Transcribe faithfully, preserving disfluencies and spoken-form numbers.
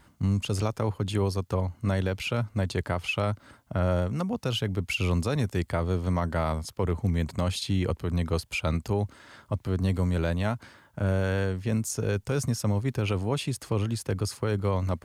Przez lata uchodziło za to najlepsze, najciekawsze, no bo też jakby przyrządzenie tej kawy wymaga sporych umiejętności, odpowiedniego sprzętu, odpowiedniego mielenia, więc to jest niesamowite, że Włosi stworzyli z tego swojego